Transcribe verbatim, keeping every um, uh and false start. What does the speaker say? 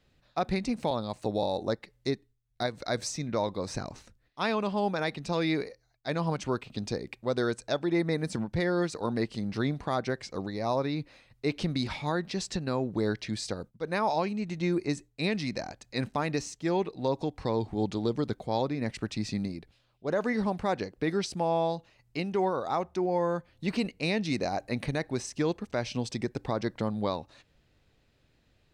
A painting falling off the wall, like it, I've I've seen it all go south. I own a home, and I can tell you, I know how much work it can take. Whether it's everyday maintenance and repairs or making dream projects a reality, it can be hard just to know where to start. But now all you need to do is Angie that and find a skilled local pro who will deliver the quality and expertise you need. Whatever your home project, big or small, indoor or outdoor, you can Angie that and connect with skilled professionals to get the project done well.